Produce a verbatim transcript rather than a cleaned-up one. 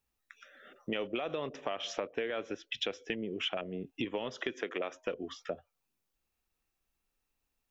"Miał bladą twarz satyra ze spiczastymi uszami i wąskie ceglaste usta."